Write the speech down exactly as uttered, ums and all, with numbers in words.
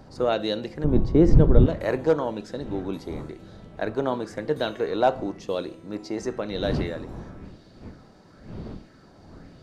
So అది అందుకని మీరు చేసినప్పుడల్లా ఎర్గనామిక్స్ అని గూగుల్ చేయండి. ఎర్గనామిక్స్ అంటే దాంట్లో ఎలా కూర్చోవాలి, మీరు చేసే పని ఎలా చేయాలి,